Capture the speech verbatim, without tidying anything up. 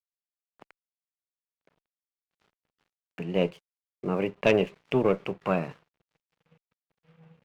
Блять, мавританец, дура тупая.